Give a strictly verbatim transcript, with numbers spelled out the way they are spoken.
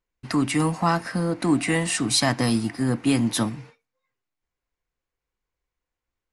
杜鹃花科杜鹃属下的一个变种。